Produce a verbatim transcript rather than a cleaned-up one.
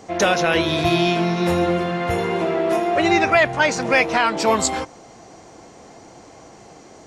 When you need a great price and great car insurance,